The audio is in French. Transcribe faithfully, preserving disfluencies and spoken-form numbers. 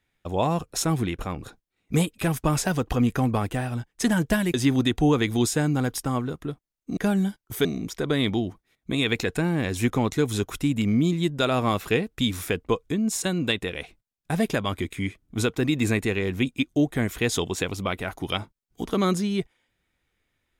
avoir sans vous les prendre. Mais quand vous pensez à votre premier compte bancaire, tu sais, dans le temps, vous faisiez vos dépôts avec vos scènes dans la petite enveloppe, là. Colle, là. C'était bien beau. Mais avec le temps, ce vieux compte-là vous a coûté des milliers de dollars en frais, puis vous ne faites pas une scène d'intérêt. Avec la Banque Q, vous obtenez des intérêts élevés et aucun frais sur vos services bancaires courants. Autrement dit,